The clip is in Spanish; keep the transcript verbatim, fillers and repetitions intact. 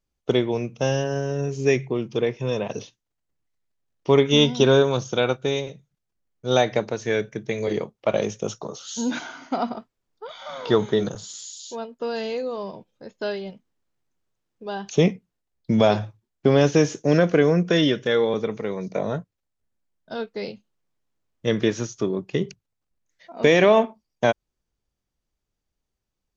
Preguntas de cultura general, porque quiero Mm, demostrarte la capacidad que tengo yo para estas cosas. ¿Qué opinas? ¿Cuánto ego? Está bien. Va. ¿Sí? Sí. Va. Tú me haces una pregunta y yo te hago otra pregunta, ¿va? Ok. Empiezas tú, ¿ok? Ok. Pero